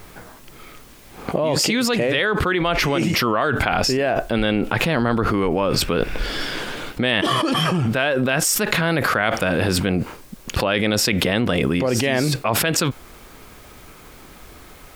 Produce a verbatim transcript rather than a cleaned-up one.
Oh, he, was, he was like okay. there pretty much when Gerrard passed. Yeah. And then I can't remember who it was, but man, that that's the kind of crap that has been plaguing us again lately. But again, offensive